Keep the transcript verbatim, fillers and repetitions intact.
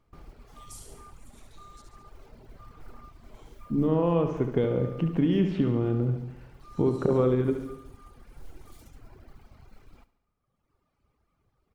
Nossa, cara, que triste, mano. Pô, Cavaleiros.